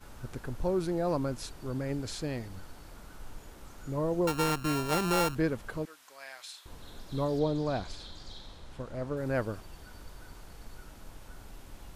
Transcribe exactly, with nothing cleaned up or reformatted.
but the composing elements remain the same. Nor will there be one more bit of colored glass, nor one less, forever and ever.